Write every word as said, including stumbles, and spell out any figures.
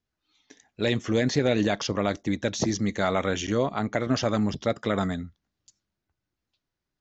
La influència del llac sobre l'activitat sísmica a la regió encara no s'ha demostrat clarament.